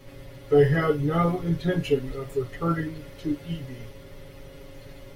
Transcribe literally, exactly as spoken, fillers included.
They had no intention of returning to Eby.